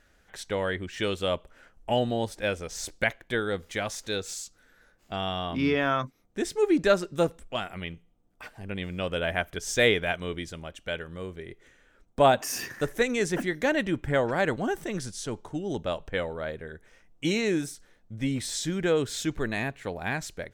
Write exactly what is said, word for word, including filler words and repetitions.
story who shows up almost as a specter of justice. Um, yeah. This movie doesn't... the. Well, I mean, I don't even know that I have to say that movie's a much better movie. But the thing is, if you're going to do Pale Rider, one of the things that's so cool about Pale Rider is the pseudo-supernatural aspect.